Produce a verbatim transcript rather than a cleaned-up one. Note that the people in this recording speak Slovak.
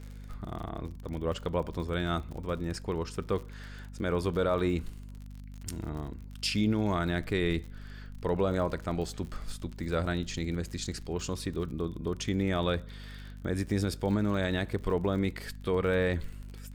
A tá modulačka bola potom zverejnená o dva dní neskôr, vo štvrtok. Sme rozoberali Čínu a nejaké problémy, ale tak tam bol vstup, vstup tých zahraničných investičných spoločností do, do, do Číny, ale medzi tým sme spomenuli aj nejaké problémy, ktoré